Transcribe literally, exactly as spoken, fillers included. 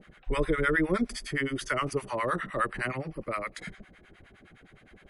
Welcome everyone to Sounds of Horror, our panel about